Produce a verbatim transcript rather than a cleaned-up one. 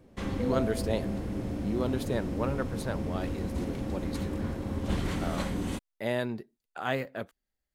You understand. You understand one hundred percent why he is doing what he's doing. Um, and I